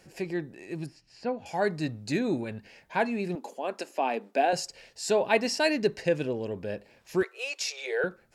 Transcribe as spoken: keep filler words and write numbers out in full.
figured it was so hard to do, and how do you even quantify best? So I decided to pivot a little bit. For each year,